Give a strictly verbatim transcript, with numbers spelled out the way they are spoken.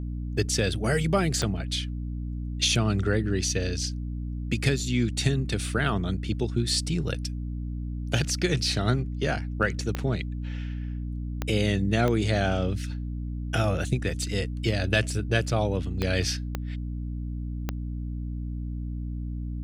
that says, "Why are you buying so much?" Sean Gregory says, "Because you tend to frown on people who steal it." That's good, Sean. Yeah, right to the point. And now we have, oh, I think that's it. Yeah, that's that's all of them, guys.